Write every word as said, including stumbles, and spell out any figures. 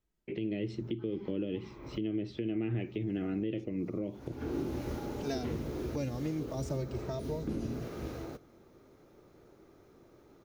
que tenga ese tipo de colores, si no me suena más a que es una bandera con rojo. Claro, bueno, a mí me pasaba que Japón